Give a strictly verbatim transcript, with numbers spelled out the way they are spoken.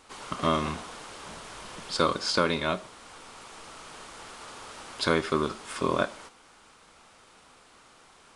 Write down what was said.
Um, so it's starting up. Sorry for the for that.